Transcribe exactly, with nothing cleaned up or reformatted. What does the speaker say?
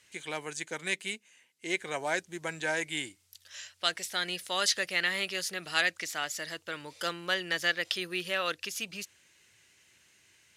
की खिलाफवर्जी करने की एक रवायत भी बन जाएगी। पाकिस्तानी फौज का कहना है कि उसने भारत के साथ सरहद पर मुकम्मल नजर रखी हुई है और किसी भी